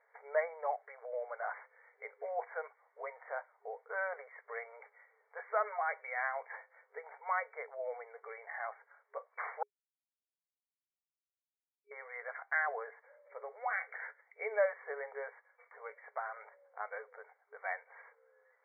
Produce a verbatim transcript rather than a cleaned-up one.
may not be warm enough. In autumn, winter, or early spring, the sun might be out, things might get warm in the greenhouse, but period of hours for the wax in those cylinders to expand and open the vents.